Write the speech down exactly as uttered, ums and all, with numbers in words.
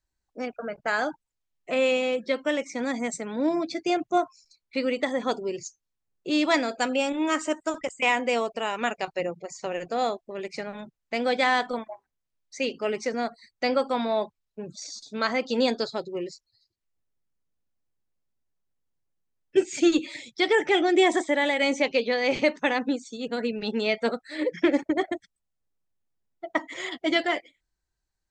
eh, comentado, eh, yo colecciono desde hace mucho tiempo figuritas de Hot Wheels. Y bueno, también acepto que sean de otra marca, pero pues sobre todo colecciono, tengo ya como, sí, colecciono, tengo como mm, más de quinientos Hot Wheels. Sí, yo creo que algún día esa será la herencia que yo deje para mis hijos y mis nietos. Yo,